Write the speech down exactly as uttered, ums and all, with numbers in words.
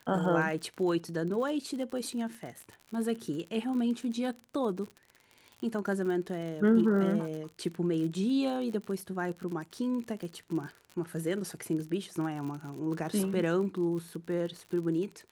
Aham. Lá é tipo oito da noite e depois tinha festa. Mas aqui é realmente o dia todo. Então o casamento é, Uhum. é tipo meio-dia e depois tu vai pra uma quinta, que é tipo uma, uma fazenda, só que sem os bichos, não é? Uma- um lugar super Sim. amplo, super, super bonito.